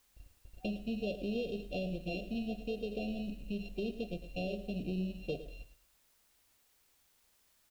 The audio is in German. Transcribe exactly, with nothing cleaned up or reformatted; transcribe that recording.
In dieser Ehe ist eine Weibin hervorgegangen, die später das Reich in Öl setzt.